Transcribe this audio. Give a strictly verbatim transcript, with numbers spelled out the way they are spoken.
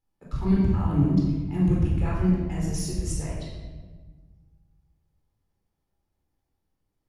a common parliament, and would be governed as a superstate.